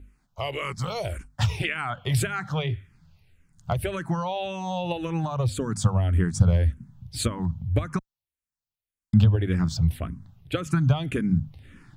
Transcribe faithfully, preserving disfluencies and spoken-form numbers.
How about that? Yeah, exactly. I feel like we're all a little out of sorts around here today. So buckle and get ready to have some fun. Justin Duncan,